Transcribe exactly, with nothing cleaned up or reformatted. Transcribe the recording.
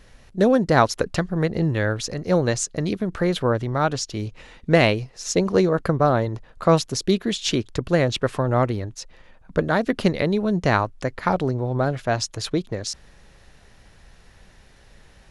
No one doubts that temperament and nerves and illness and even praiseworthy modesty may, singly or combined, cause the speaker's cheek to blanch before an audience, but neither can anyone doubt that coddling will manifest this weakness.